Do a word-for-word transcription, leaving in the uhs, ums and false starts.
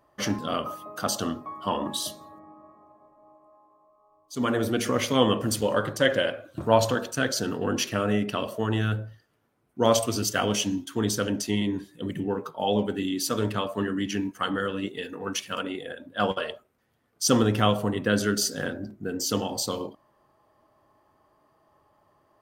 of custom homes. So my name is Mitch Rushlow. I'm a principal architect at Rost Architects in Orange County, California. Rost was established in twenty seventeen, and we do work all over the Southern California region, primarily in Orange County and L A. Some in the California deserts, and then some also